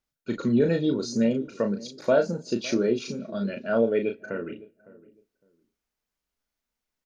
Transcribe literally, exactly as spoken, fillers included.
The community was named from its pleasant situation on an elevated prairie.